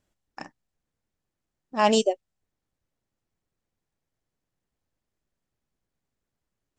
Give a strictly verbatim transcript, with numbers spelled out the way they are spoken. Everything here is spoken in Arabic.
عنيدة.